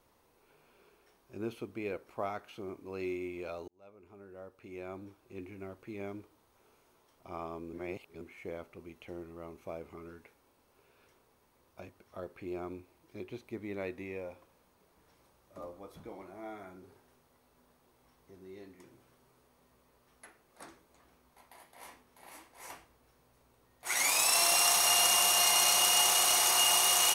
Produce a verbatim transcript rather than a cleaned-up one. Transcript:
And this would be approximately eleven hundred R P M, engine R P M. Um, the main shaft will be turned around five hundred R P M. And it just gives you an idea of what's going on in the engine.